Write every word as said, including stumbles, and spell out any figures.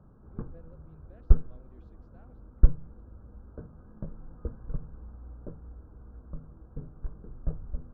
better let me invest along with your six thousand.